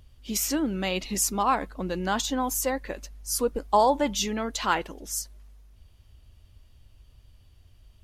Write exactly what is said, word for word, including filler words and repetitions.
He soon made his mark on the national circuit, sweeping all the junior titles.